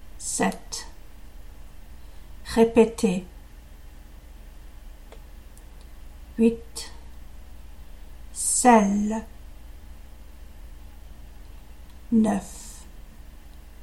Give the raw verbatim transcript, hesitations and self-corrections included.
sept. Répétez. huit. Sel. neuf.